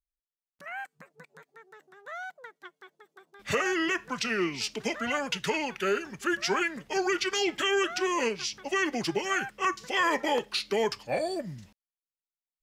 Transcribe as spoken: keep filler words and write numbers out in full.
Hey Liberties, the popularity card game featuring original characters! Available to buy at firebucks dot com.